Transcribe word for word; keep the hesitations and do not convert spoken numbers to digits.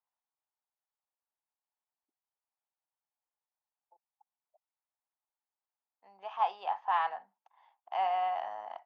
دي حقيقة فعلًا. آآ